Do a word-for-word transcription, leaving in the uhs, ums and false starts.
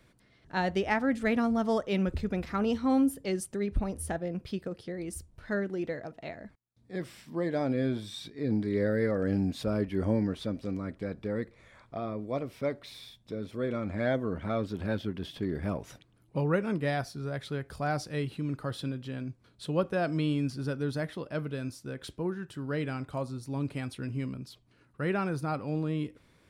Uh, the average radon level in Macoupin County homes is three point seven picocuries per liter of air. If radon is in the area or inside your home or something like that, Derek, uh, what effects does radon have, or how is it hazardous to your health? Well, radon gas is actually a Class A human carcinogen. So what that means is that there's actual evidence that exposure to radon causes lung cancer in humans. Radon is not only